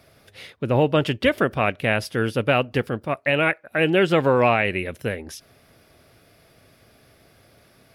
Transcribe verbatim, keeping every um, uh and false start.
with a whole bunch of different podcasters about different, po- and I and there's a variety of things.